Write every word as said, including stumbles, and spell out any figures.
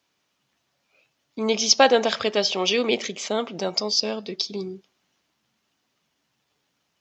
Il n'existe pas d'interprétation géométrique simple d'un tenseur de Killing.